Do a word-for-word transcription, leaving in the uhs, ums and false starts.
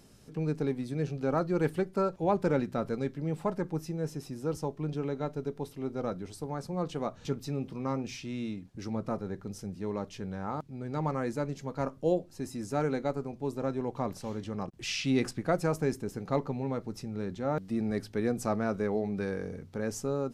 de televiziune și de radio reflectă o altă realitate. Noi primim foarte puține sesizări sau plângeri legate de posturile de radio. Și o să vă mai spun altceva. Cel puțin într-un an și jumătate de când sunt eu la C N A, noi n-am analizat nici măcar o sesizare legată de un post de radio local sau regional. Și explicația asta este, se încalcă mult mai puțin legea. Din experiența mea de om de presă,